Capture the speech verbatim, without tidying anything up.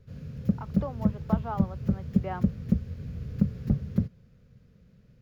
А кто может пожаловаться на тебя?